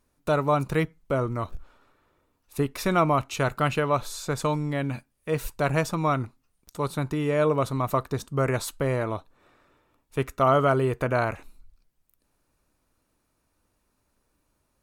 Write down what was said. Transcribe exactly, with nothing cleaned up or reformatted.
vann trippeln och fick sina matcher. Kanske var säsongen efter det som man tjugohundratio elva som man faktiskt började spela och fick ta över lite där.